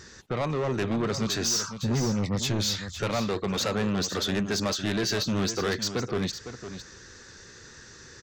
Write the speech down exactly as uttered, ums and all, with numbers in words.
Fernando Valde, muy buenas noches. Muy buenas noches. Fernando, como saben nuestros oyentes más fieles, es nuestro experto en